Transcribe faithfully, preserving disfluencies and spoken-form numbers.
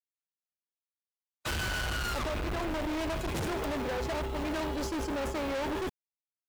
At ang ginong manihin at sa pagsuko ng grasya at Panginoong Diyos, sinasayog.